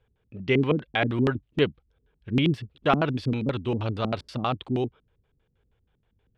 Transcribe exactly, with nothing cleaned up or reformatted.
David Edward چپ raise چار دسمبر دو ہزار سات کو